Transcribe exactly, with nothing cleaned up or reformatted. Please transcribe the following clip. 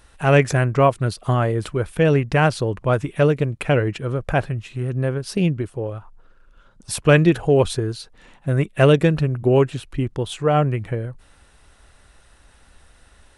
Alexandrovna's eyes were fairly dazzled by the elegant carriage of a pattern she had never seen before. The splendid horses, and the elegant and gorgeous people surrounding her.